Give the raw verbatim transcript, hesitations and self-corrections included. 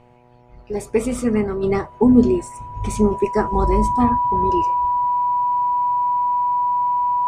La especie se denomina humilis, que significa modesta, humilde.